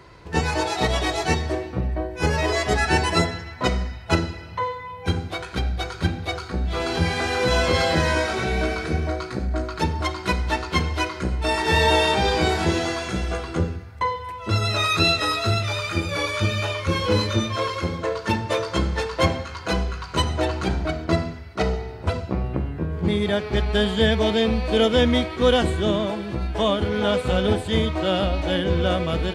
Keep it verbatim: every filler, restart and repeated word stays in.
Mira que te llevo dentro de mi corazón por la salucita de la madre